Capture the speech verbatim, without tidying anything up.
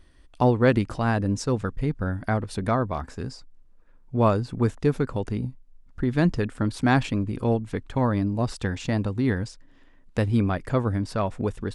already clad in silver paper out of cigar boxes, was, with difficulty, prevented from smashing the old Victorian lustre chandeliers, that he might cover himself with